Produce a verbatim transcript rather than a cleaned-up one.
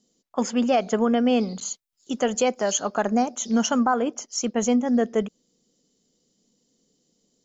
Els bitllets, abonaments i targetes o carnets no són vàlids si presenten deteriorats.